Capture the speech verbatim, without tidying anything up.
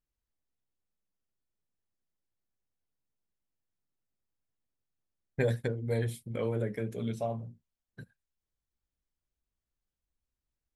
ماشي، من اولها كده تقول لي صعبه.